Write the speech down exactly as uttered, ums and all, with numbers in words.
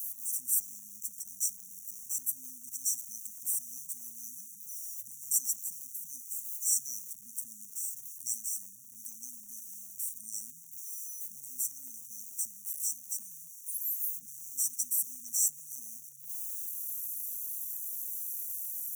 sushi vegetarian, something like that. So the, the dish is baked up the same day, and also it's a pretty quick snack between each position with a little bit of easy. And there's a little bit of sauté. And also it's a fairly small